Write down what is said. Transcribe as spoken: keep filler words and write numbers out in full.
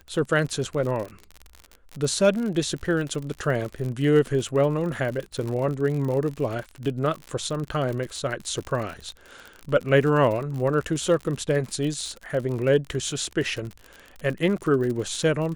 Sir Francis went on. The sudden disappearance of the tramp, in view of his well-known habits and wandering mode of life, did not for some time excite surprise. But later on, one or two circumstances having led to suspicion, an inquiry was set on